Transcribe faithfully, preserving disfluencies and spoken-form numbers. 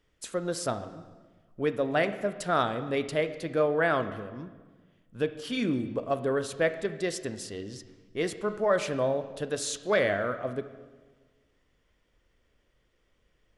from the sun, with the length of time they take to go round him, the cube of the respective distances is proportional to the square of the